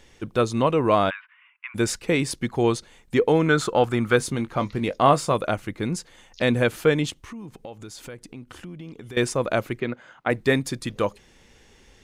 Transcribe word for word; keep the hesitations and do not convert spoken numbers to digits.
does not arise in this case because the owners of the investment company are South Africans and have furnished proof of this fact, including their South African identity document.